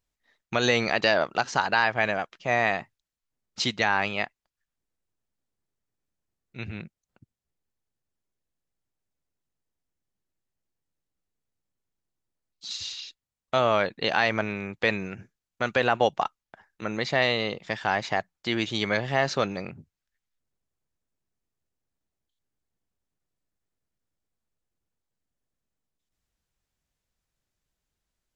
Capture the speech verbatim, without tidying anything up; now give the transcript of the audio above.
มะเร็งอาจจะแบบรักษาได้ภายในแบบแค่ฉีดยาอย่างเงี้ยอือฮึเออ เอ ไอ มันเป็นมันเป็นระบบอะมันไม่ใช่คล้ายๆแชท จี พี ที มันก็แค่ส่วนหนึ่ง